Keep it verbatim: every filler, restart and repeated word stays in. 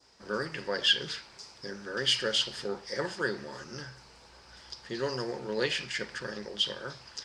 very divisive. They're very stressful for everyone. If you don't know what relationship triangles are,